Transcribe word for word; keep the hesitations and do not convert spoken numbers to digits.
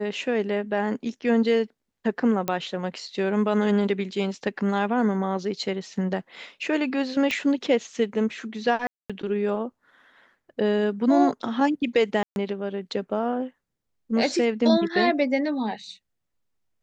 Ee, şöyle ben ilk önce takımla başlamak istiyorum. Bana önerebileceğiniz takımlar var mı mağaza içerisinde? Şöyle gözüme şunu kestirdim. Şu güzel duruyor. Ee, bunun O hangi bedenleri var acaba? Bunu açık sevdim futbolun gibi. her bedeni var.